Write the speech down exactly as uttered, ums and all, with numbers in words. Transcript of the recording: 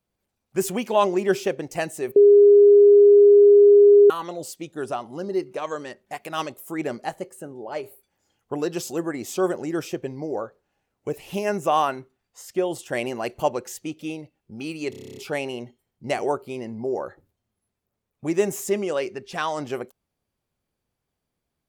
This week-long leadership intensive, phenomenal speakers on limited government, economic freedom, ethics in life, religious liberty, servant leadership, and more, with hands-on skills training like public speaking, media training, networking, and more. We then simulate the challenge of a